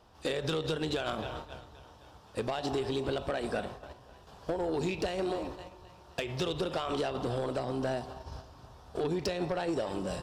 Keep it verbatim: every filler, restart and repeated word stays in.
इधर उधर नहीं जाना, बाद देख ली पहला पढ़ाई कर। हुण उही टाइम इधर उधर कामयाब होने का हुंदा है, उही टाइम पढ़ाई का हुंदा है।